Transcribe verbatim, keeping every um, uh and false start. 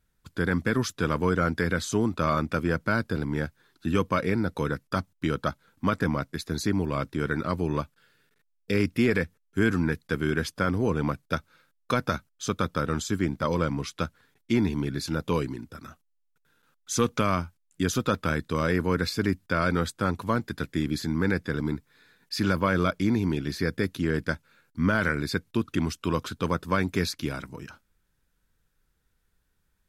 Teidän perusteella voidaan tehdä suuntaa antavia päätelmiä ja jopa ennakoida tappiota matemaattisten simulaatioiden avulla, ei tiede hyödynnettävyydestään huolimatta kata sotataidon syvintä olemusta inhimillisenä toimintana. Sotaa ja sotataitoa ei voida selittää ainoastaan kvantitatiivisin menetelmin, sillä vailla inhimillisiä tekijöitä määrälliset tutkimustulokset ovat vain keskiarvoja.